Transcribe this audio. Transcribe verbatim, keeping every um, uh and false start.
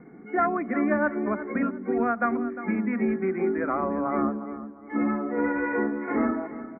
Jouw igrejas, tuas pilsodams, didi didi didi alla.